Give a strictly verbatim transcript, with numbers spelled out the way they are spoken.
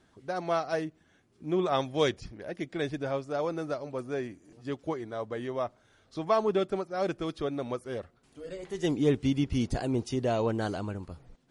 dama ai null and void me ake kiran shi da Hausa wannan zaben ba zai je ko ina ba yi ba so ba mu da wata matsaya da ta wuce wannan matsayar. To idan ita jam'iyyar P D P ta amince da wannan al'amarin ba